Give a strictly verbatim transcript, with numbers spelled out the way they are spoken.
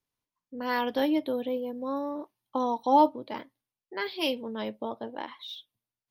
مردای دورهی ما آقا بودن، نه حیوونای باغ وحش.